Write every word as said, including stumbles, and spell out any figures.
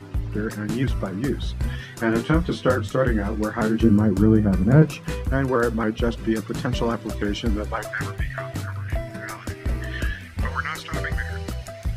and use by use, and attempt to start sorting out where hydrogen might really have an edge and where it might just be a potential application that might never be out there in reality. But we're not stopping there.